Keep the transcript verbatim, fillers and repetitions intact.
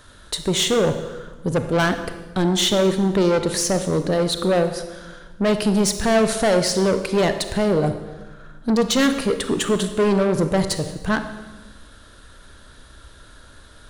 To be sure, with a black, unshaven beard of several days' growth, making his pale face look yet paler, and a jacket which would have been all the better for Pat.